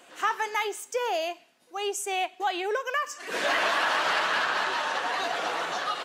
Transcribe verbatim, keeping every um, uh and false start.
have a nice day, we say, what are you looking at?